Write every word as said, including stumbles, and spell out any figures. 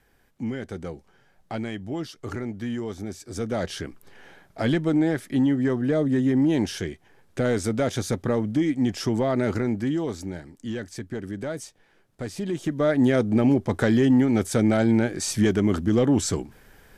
метадаў, а найбольш грандыёзнасць задачы. Але бэ эн эф і не ўяўляў яе меншай. Тая задача сапраўды нечувана грандыёзная. І, як цяпер відаць, па сіле хіба не аднаму пакаленню нацыянальна сведамых беларусаў.